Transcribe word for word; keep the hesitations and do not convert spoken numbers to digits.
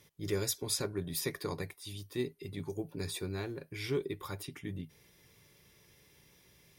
Il est responsable du secteur d'activité et du groupe national Jeux et pratiques ludiques.